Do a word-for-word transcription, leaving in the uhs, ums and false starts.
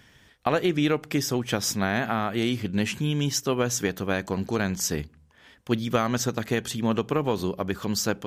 ale i výrobky současné a jejich dnešní místo ve světové konkurenci. Podíváme se také přímo do provozu, abychom se